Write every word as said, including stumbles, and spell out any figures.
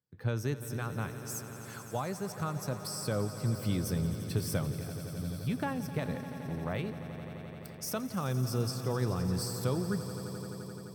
Because it's not nice. Why is this concept so confusing to Sonia? You guys get it, right? Sometimes a storyline is so ridiculous